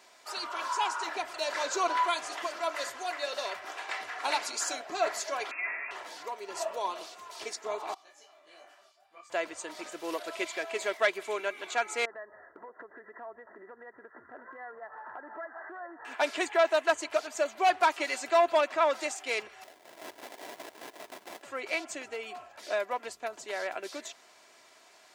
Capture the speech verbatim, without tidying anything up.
Fantastic effort there by Jordan Francis, put Romulus one nil up. And actually superb strike. Romulus one, Kidsgrove up. Ross Davidson picks the ball up for Kidsgrove. Kidsgrove breaking forward, no, no chance here. Then the ball's come through to Carl Diskin. He's on the edge of the penalty area. And he breaks through. And Kidsgrove Athletic got themselves right back in. It's a goal by Carl Diskin. Free into the uh, Romulus penalty area and a good